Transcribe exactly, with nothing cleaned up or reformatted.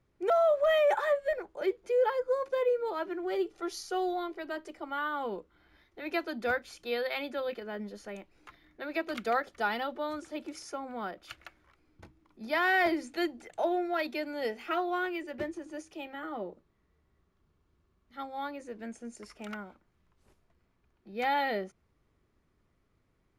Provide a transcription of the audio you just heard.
No way! I've been... Dude, I love that emote. I've been waiting for so long for that to come out. Then we got the Dark Scaler. I need to look at that in just a second. Then we got the Dark Dino Bones. Thank you so much. Yes! The... Oh my goodness. How long has it been since this came out? How long has it been since this came out? Yes.